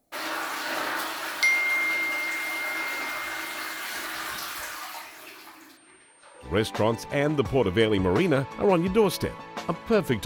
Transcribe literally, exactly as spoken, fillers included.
Restaurants and the Porto Verde Marina are on your doorstep. A perfect